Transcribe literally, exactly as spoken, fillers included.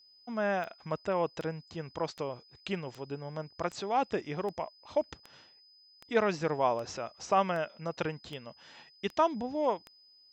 Матео Трентін просто кинув в один момент працювати, і група хоп, і розірвалася саме на Трентіно. І там було